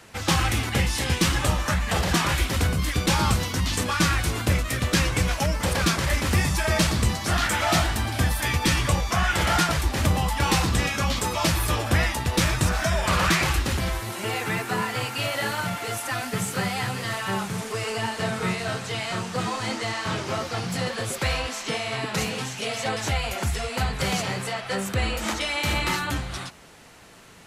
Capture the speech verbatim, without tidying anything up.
Space Jam.